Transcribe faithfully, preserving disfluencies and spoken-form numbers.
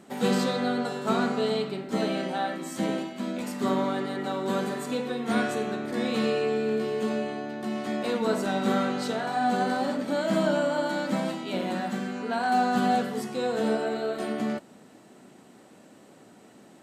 Fishing on the pond bank and playing hide and seek, exploring in the woods and skipping rocks in the creek. It was our childhood, yeah, life was good.